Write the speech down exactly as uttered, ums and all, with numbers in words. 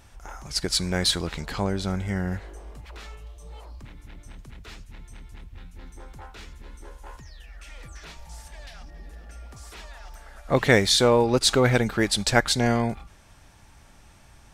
Uh, let's get some nicer looking colors on here. Okay, so let's go ahead and create some text now.